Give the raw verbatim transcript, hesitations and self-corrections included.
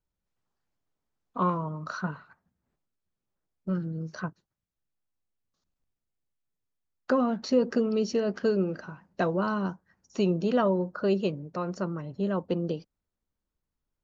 อ๋อค่ะอืมค่ะ ก็เชื่อครึ่งไม่เชื่อครึ่งค่ะแต่ว่าสิ่งที่เราเคยเห็นตอนสมัยที่เราเป็นเด็ก